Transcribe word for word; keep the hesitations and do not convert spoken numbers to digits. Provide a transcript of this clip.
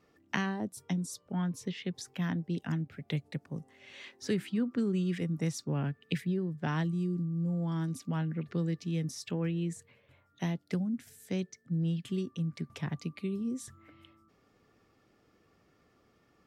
Ads and sponsorships can be unpredictable. So if you believe in this work, if you value nuance, vulnerability, and stories that don't fit neatly into categories,